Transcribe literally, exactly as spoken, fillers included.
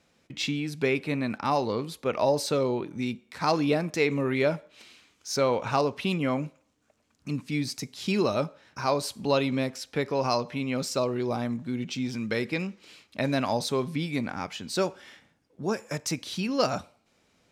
cheese, bacon, and olives, but also the Caliente Maria, so jalapeno infused tequila, house bloody mix, pickle, jalapeno, celery, lime, Gouda cheese, and bacon, and then also a vegan option. So what, a tequila